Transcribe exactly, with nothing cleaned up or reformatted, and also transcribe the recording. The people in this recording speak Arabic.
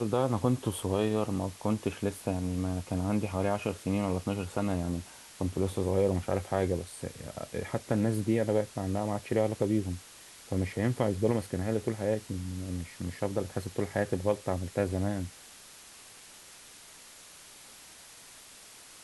ده انا كنت صغير، ما كنتش لسه يعني، ما كان عندي حوالي عشر سنين ولا اتناشر سنة يعني. كنت لسه صغير ومش عارف حاجة، بس حتى الناس دي انا بقيت عنها ما عادش ليها علاقة بيهم. فمش هينفع يفضلوا ماسكينها لي طول حياتي. مش مش هفضل اتحاسب طول حياتي بغلطة عملتها زمان.